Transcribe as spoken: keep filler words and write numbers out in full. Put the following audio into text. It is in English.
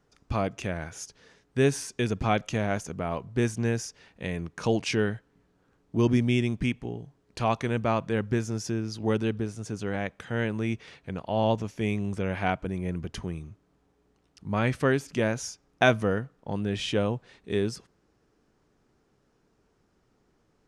podcast. This is a podcast about business and culture. We'll be meeting people, talking about their businesses, where their businesses are at currently, and all the things that are happening in between. My first guest ever on this show is